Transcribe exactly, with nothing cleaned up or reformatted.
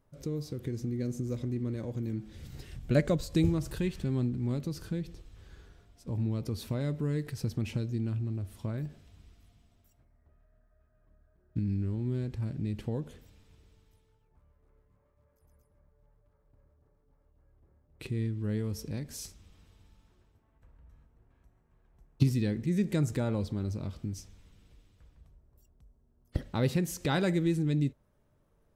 So, okay, das sind die ganzen Sachen, die man ja auch in dem Black Ops Ding was kriegt, wenn man Muertos kriegt. Das ist auch Muertos Firebreak, das heißt, man schaltet die nacheinander frei. Nomad, ne, Torque. Okay, Rayos X. Die sieht, ja, die sieht ganz geil aus, meines Erachtens. Aber ich hätte es geiler gewesen, wenn die